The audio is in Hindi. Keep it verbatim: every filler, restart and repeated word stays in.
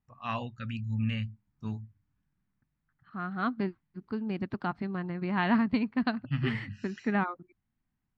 तो आओ कभी घूमने तो। हाँ हाँ बिल्कुल, मेरे तो काफी मन है बिहार आने का। बिल्कुल आऊंगी।